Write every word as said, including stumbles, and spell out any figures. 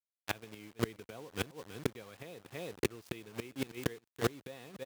avenue tree development to go ahead. Ahead, it'll see the median tree band